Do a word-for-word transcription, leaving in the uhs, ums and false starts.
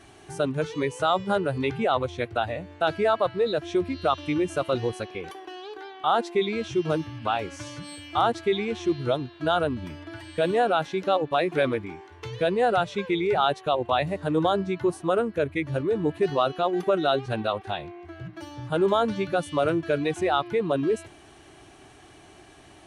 संघर्ष में सावधान रहने की आवश्यकता है ताकि आप अपने लक्ष्यों की प्राप्ति में सफल हो सके। आज के लिए शुभ अंक बाईस। आज के लिए शुभ रंग नारंगी। कन्या राशि का उपाय रेमेडी। कन्या राशि के लिए आज का उपाय है हनुमान जी को स्मरण करके घर में मुख्य द्वार का ऊपर लाल झंडा उठाएं। हनुमान जी का स्मरण करने से आपके मन में